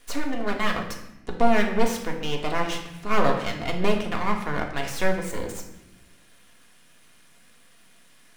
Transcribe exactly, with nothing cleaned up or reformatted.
Turman went out. The Baron whispered me that I should follow him and make an offer of my services.